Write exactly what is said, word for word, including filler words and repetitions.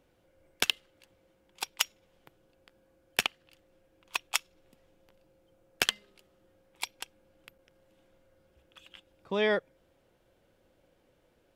Clear.